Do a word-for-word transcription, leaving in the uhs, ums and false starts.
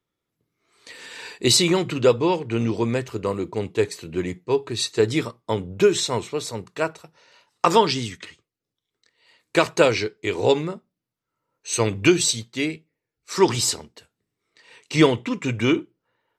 Essayons tout d'abord de nous remettre dans le contexte de l'époque, c'est-à-dire en deux cent soixante-quatre avant Jésus-Christ. Carthage et Rome sont deux cités florissantes, qui ont toutes deux